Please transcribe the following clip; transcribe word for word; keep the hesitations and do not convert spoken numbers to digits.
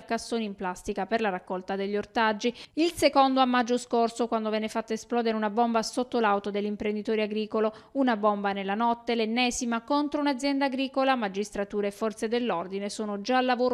cassoni in plastica per la raccolta degli ortaggi. Il secondo a maggio scorso, quando venne fatta esplodere una bomba sotto l'auto dell'imprenditore agricolo, una bomba nella notte, l'ennesima contro un'azienda agricola. Magistratura e forze dell'ordine sono già al lavoro